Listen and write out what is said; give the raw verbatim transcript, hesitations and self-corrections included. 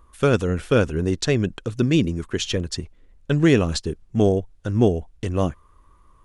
further and further in the attainment of the meaning of Christianity, and realized it more and more in life.